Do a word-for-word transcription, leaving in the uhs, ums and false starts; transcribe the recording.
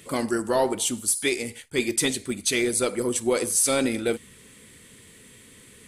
Come real raw with the shoe for spitting. Pay attention, put your chairs up. Your host, what is the sun? And love.